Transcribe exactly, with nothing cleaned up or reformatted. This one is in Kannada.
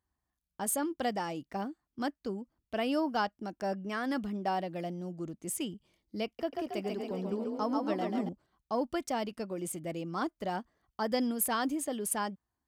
ಅಸಂಪ್ರದಾಯಿಕ ಮತ್ತು ಪ್ರಯೋಗಾತ್ಮಕ ಜ್ಞಾನಭಂಡಾರಗಳನ್ನು ಗುರುತಿಸಿ, ಲೆಕ್ಕಕ್ಕೆ ತೆಗೆದುಕೊಂಡು ಅವುಗಳನ್ನು ಔಪಚಾರಿಕಗೊಳಿಸಿದರೆ ಮಾತ್ರ ಅದನ್ನು ಸಾಧಿಸಲು ಸಾಧ್ಯ.